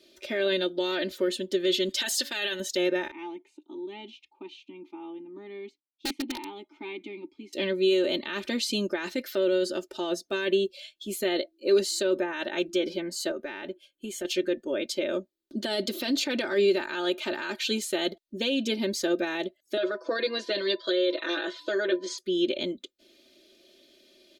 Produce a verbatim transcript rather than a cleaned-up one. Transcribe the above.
Carolina Law Enforcement Division testified on this day about Alec's alleged questioning following the murders. He said that Alec cried during a police interview, and after seeing graphic photos of Paul's body, he said, "It was so bad. I did him so bad. He's such a good boy, too." The defense tried to argue that Alec had actually said they did him so bad. The recording was then replayed at a third of the speed, and